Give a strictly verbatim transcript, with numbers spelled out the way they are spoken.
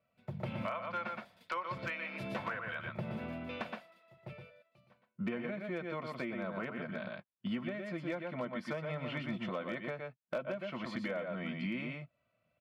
Автор Торстейн Веблен. Биография Торстейна Веблена является ярким описанием жизни человека, отдавшего себя одной идее